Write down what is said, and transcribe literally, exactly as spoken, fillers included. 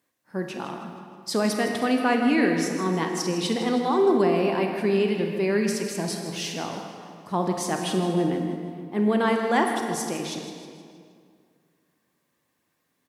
her job. So I spent twenty-five years on that station, and along the way, I created a very successful show called Exceptional Women. And when I left the station,